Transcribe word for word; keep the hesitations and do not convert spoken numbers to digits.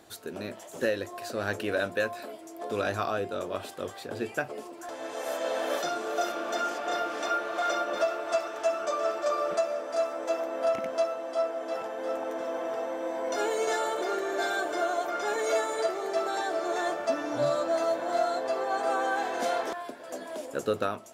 Niin teillekin se on vähän kivempi, että tulee ihan aitoja vastauksia sitten. Ja tota,